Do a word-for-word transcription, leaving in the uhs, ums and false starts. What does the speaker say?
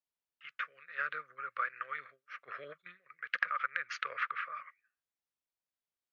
Die Tonerde wurde bei Neuhof gehoben und mit Karren ins Dorf gefahren.